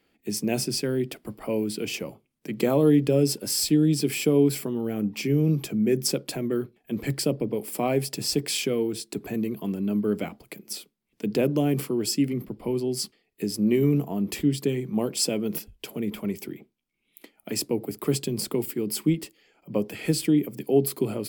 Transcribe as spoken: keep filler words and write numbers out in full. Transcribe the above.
is necessary to propose a show. The gallery does a series of shows from around June to mid-September and picks up about five to six shows depending on the number of applicants. The deadline for receiving proposals is noon on Tuesday, March seventh, twenty twenty-three. I spoke with Kristen Schofield Sweet about the history of the Old Schoolhouse